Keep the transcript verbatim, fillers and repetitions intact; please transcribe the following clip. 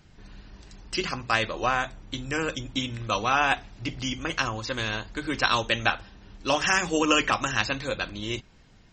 ที่ทำไปแบบว่าอินเนอร์อินอินแบบว่าดิบๆไม่เอาใช่ไหมฮะก็คือจะเอาเป็นแบบร้องไห้โฮเลยกลับมาหาฉันเถิดแบบนี้